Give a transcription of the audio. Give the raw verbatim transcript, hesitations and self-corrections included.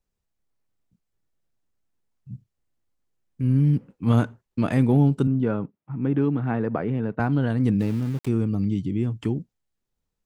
Ừ, mà mà em cũng không tin giờ mấy đứa mà hai lẻ bảy hay là tám nó ra nó nhìn em nó, nó kêu em làm gì chị biết không chú?